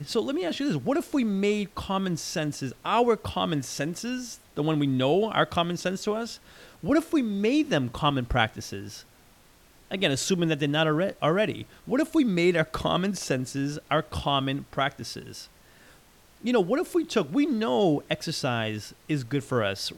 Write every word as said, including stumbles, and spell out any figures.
So let me ask you this. What if we made common senses, our common senses, the one we know, our common sense to us, what if we made them common practices? Again, assuming that they're not already. What if we made our common senses our common practices? You know, what if we took, we know exercise is good for us.